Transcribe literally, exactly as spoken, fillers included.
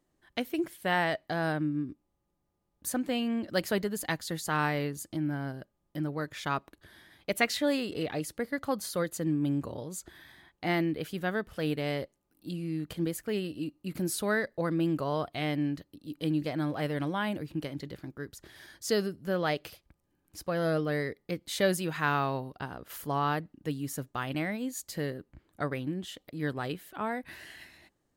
I think that um, something like, so I did this exercise in the in the workshop. It's actually an icebreaker called Sorts and Mingles. And if you've ever played it, you can basically, you, you can sort or mingle, and and you get in a, either in a line, or you can get into different groups. So the, the like, spoiler alert, it shows you how uh, flawed the use of binaries to arrange your life are.